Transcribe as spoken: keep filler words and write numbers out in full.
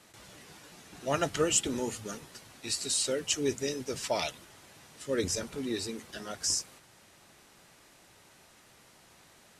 One approach to movement is to search within the file, for example using Emacs.